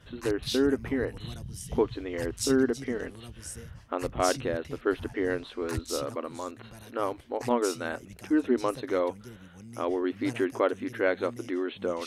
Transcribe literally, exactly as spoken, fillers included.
This is their third appearance, quotes in the air, third appearance on the podcast. The first appearance was uh, about a month, no, longer than that, two or three months ago, uh, where we featured quite a few tracks off the Doer Stone.